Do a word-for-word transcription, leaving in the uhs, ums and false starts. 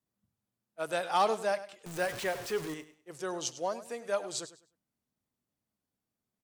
Uh, that out of that, that captivity, if there was one thing that was